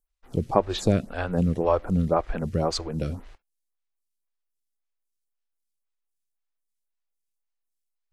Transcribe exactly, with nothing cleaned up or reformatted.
You'll publish that, and then it'll open it up in a browser window.